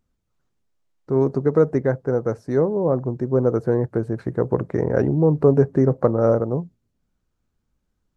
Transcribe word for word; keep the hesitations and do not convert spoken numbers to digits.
¿Tú, tú qué practicaste natación o algún tipo de natación en específica? Porque hay un montón de estilos para nadar, ¿no?